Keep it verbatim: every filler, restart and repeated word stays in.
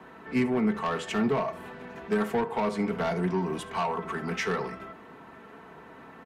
even when the car is turned off, therefore causing the battery to lose power prematurely.